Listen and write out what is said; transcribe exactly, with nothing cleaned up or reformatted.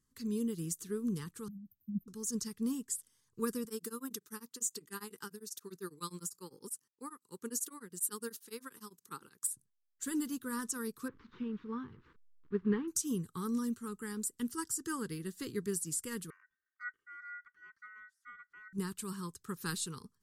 communities through natural principles and techniques, whether they go into practice to guide others toward their wellness goals or open a store to sell their favorite health products. Trinity grads are equipped to change lives with nineteen online programs and flexibility to fit your busy schedule. Natural health professional.